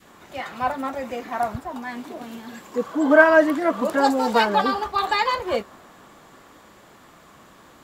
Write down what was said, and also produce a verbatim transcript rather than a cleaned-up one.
के मारा मारै देखाएर हुन्छ मान्छे यहाँ त्यो कुखुरालाई चाहिँ किन खुट्टामा बाँध्नु पर्दैन नि फेरि